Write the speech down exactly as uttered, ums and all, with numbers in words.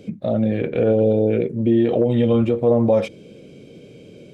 Hani e, bir on yıl önce falan baş